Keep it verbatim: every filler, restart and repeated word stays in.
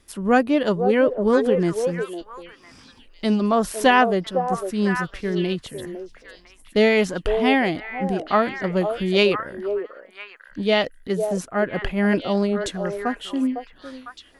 rugged of wildernesses, and the most savage of the scenes of pure nature. There is apparent the art of a creator. Yet, is this art apparent only to reflection?